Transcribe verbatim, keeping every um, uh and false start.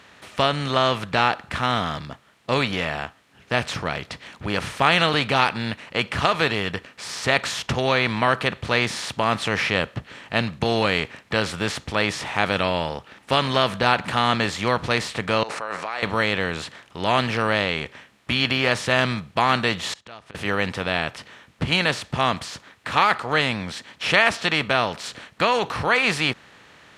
fun love dot com. Oh yeah, that's right. We have finally gotten a coveted sex toy marketplace sponsorship. And boy, does this place have it all. fun love dot com is your place to go for vibrators, lingerie, B D S M bondage stuff if you're into that, penis pumps, cock rings, chastity belts. Go crazy.